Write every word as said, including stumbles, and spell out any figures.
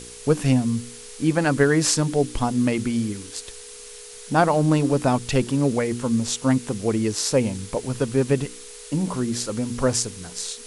With him, even a very simple pun may be used, not only without taking away from the strength of what he is saying, but with a vivid increase of impressiveness.